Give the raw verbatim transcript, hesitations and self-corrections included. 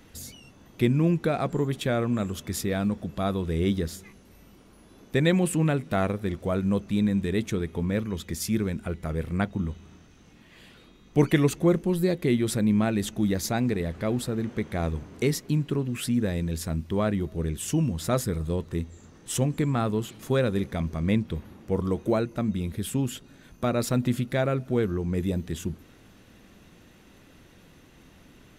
que nunca aprovecharon a los que se han ocupado de ellas. Tenemos un altar del cual no tienen derecho de comer los que sirven al tabernáculo, porque los cuerpos de aquellos animales cuya sangre a causa del pecado es introducida en el santuario por el sumo sacerdote, son quemados fuera del campamento, por lo cual también Jesús, para santificar al pueblo mediante su